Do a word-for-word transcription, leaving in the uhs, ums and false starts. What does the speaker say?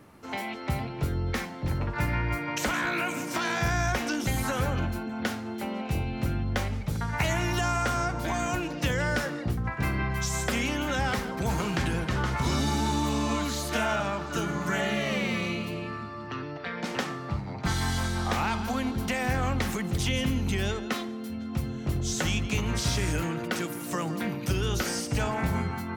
Virginia, seeking shelter from the storm.